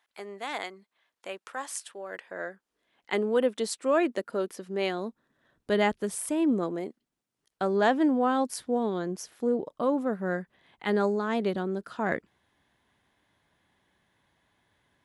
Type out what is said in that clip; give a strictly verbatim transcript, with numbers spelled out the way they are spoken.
and then they pressed toward her and would have destroyed the coats of mail, but at the same moment eleven wild swans flew over her and alighted on the cart.